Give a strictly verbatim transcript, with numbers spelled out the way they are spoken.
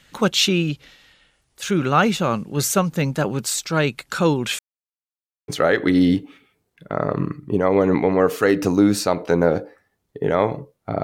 What she threw light on was something that would strike cold. That's right. We, um, you know, when when we're afraid to lose something, uh, you know, uh,